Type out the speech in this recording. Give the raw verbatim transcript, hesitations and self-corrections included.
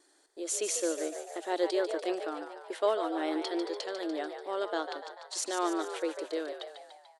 You see, Sylvie, I've had a deal to think on. Before long I intended telling you all about it. Just now I'm not free to do it.